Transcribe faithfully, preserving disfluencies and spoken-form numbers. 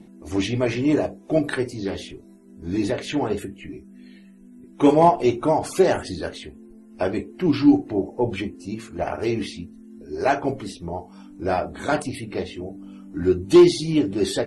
vous imaginez la concrétisation, les actions à effectuer. Comment et quand faire ces actions, avec toujours pour objectif la réussite, l'accomplissement, la gratification, le désir de satisfaire